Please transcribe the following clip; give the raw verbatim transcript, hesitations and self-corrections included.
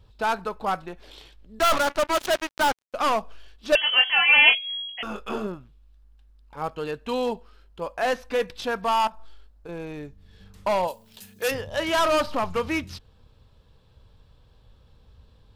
Tak, dokładnie. Dobra, to możemy tak, o, że... A to nie tu, to escape trzeba. Yy, o, yy, Jarosław, no widz.